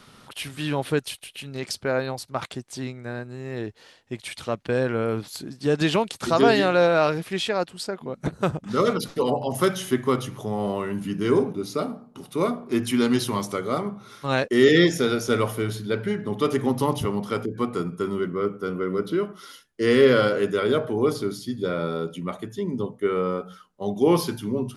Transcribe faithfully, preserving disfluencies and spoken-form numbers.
que tu vives en fait toute une expérience marketing, nanani, et, et que tu te rappelles. euh, c'est- Il y a des gens qui Et travaillent hein, de- là, à réfléchir à tout ça, quoi. Ben ouais, parce qu'en en fait, tu fais quoi? Tu prends une vidéo de ça pour toi et tu la mets sur Instagram Ouais, et ça, ça leur fait aussi de la pub. Donc toi, tu es content, tu vas montrer à tes potes ta, ta nouvelle, vo- ta nouvelle voiture. Et, euh, et derrière, pour eux, c'est aussi de la- du marketing. Donc, euh, en gros, c'est tout le monde,